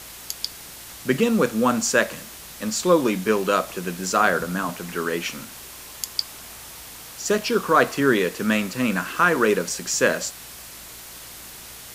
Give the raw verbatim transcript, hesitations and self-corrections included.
Begin with one second and slowly build up to the desired amount of duration. Set your criteria to maintain a high rate of success